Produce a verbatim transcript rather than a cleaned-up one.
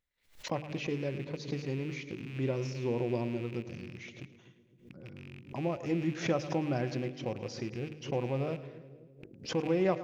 Farklı şeyler birkaç kez denemiştim. Biraz zor olanları da denemiştim. Ama en büyük fiyaskom mercimek çorbasıydı. Çorbada çorbayı yap